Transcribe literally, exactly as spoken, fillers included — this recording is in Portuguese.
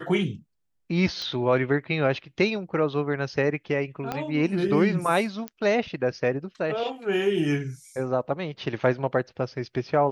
Queen? Isso, Oliver Queen. Eu acho que tem um crossover na série que é inclusive eles dois Talvez. mais o Flash da série do Flash. Talvez. Exatamente, ele faz uma participação especial